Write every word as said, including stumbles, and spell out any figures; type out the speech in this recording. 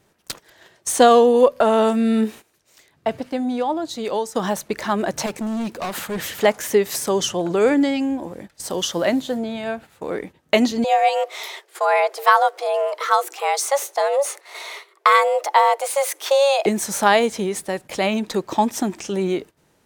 So um, epidemiology also has become a technique of reflexive social learning or social engineer for engineering for developing healthcare systems. And uh, this is key in societies that claim to constantly